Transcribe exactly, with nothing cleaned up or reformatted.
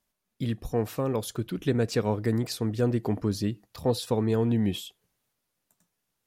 Il prend fin lorsque toutes les matières organiques sont bien décomposées, transformées en humus.